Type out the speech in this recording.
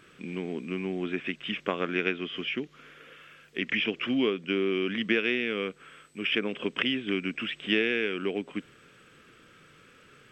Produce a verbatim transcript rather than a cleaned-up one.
nos, de nos effectifs par les réseaux sociaux. Et puis surtout euh, de libérer euh, nos chefs d'entreprise de, de tout ce qui est le recrutement.